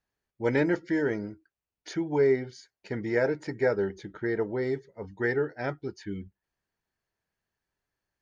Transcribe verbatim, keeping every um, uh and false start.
When interfering, two waves can be added together to create a wave of greater amplitude.